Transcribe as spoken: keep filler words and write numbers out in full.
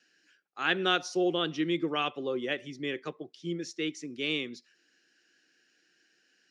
I'm not sold on Jimmy Garoppolo yet. He's made a couple key mistakes in games.